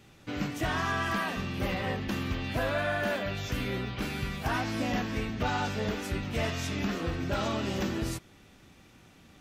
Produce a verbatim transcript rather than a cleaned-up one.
Time can't hurt you. I can't be bothered to get you alone in the